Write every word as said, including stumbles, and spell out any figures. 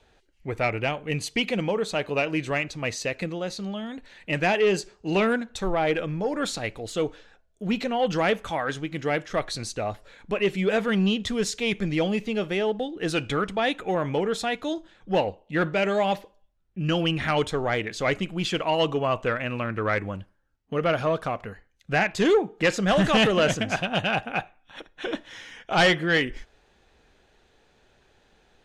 Without a doubt. And speaking of motorcycle, that leads right into my second lesson learned, and that is learn to ride a motorcycle. So we can all drive cars, we can drive trucks and stuff, but if you ever need to escape and the only thing available is a dirt bike or a motorcycle, well, you're better off knowing how to ride it. So I think we should all go out there and learn to ride one. What about a helicopter? That too. Get some helicopter lessons. I agree.